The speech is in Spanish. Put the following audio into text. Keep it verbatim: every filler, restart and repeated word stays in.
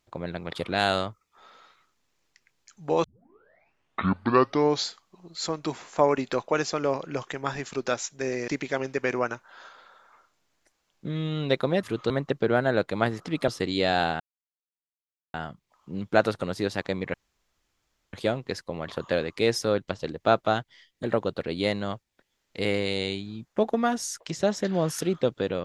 comerla en cualquier lado. ¿Vos qué platos son tus favoritos? ¿Cuáles son los, los que más disfrutas de típicamente peruana? Mm, de comida totalmente peruana, lo que más es típica sería ah, mm, platos conocidos acá en mi re- región, que es como el soltero de queso, el pastel de papa, el rocoto relleno, eh, y poco más, quizás el monstruito, pero